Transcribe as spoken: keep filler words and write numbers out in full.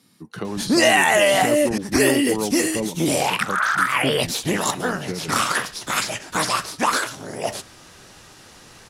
who coincided with several real-world developments that helped